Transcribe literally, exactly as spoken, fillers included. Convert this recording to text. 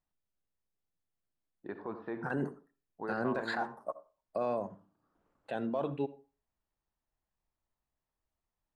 يدخل سجن عن... ويطلع عندك منه. حق. اه، كان برضو